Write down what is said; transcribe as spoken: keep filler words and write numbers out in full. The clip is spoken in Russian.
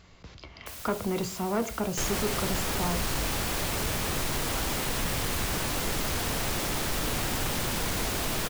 как нарисовать красивый кристалл.